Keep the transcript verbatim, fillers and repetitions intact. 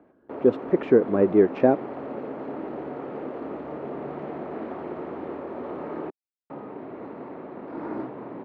Just picture it, my dear chap.